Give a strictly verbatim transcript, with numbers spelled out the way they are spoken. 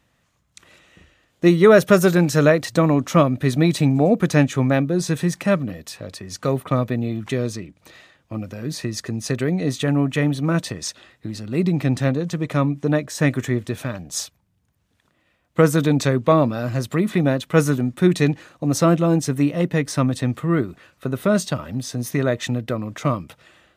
The U S President-elect Donald Trump is meeting more potential members of his cabinet at his golf club in New Jersey. One of those he's considering is General James Mattis, who's a leading contender to become the next Secretary of Defense. President Obama has briefly met President Putin on the sidelines of the APEC summit in Peru for the first time since the election of Donald Trump.